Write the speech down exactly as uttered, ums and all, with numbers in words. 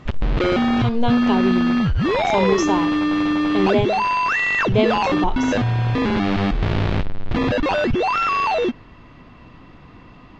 Kandang kari, samosa, and then lamb kebabs.